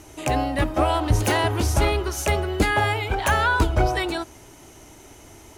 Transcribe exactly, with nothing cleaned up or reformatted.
And I promise every single single